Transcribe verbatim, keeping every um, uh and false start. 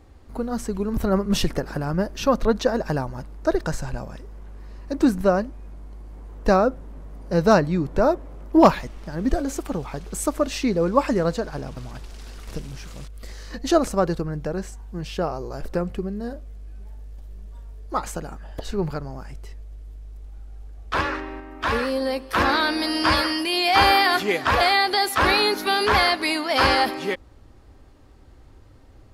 يكون ناس يقولون مثلا ما شلت العلامة، شلون ترجع العلامات؟ طريقة سهلة وايد. ادوس ذال تاب ذال يو تاب واحد، يعني بدأ الصفر واحد، الصفر شيله والواحد يرجع العلامة معك مثل ما تشوفون. ان شاء الله استفادتوا من الدرس وان شاء الله افتهمتوا منه. مع السلامة، اشوفكم غير مواعيد. Feel it coming in the air, hear the screams from everywhere.